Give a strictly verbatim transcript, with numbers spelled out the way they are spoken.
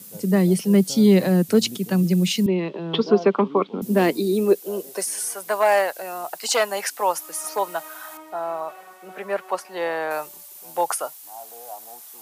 Да, если найти э, точки там, где мужчины э, чувствуют себя комфортно. Да, и им, ну, то есть создавая, э, отвечая на их спрос, то есть условно, э, например, после бокса.